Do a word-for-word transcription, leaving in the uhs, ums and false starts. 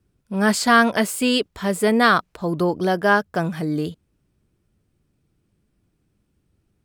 ꯉꯁꯥꯡ ꯑꯁꯤ ꯐꯖꯅ ꯐꯧꯗꯣꯛꯂꯒ ꯀꯪꯍꯜꯂꯤ꯫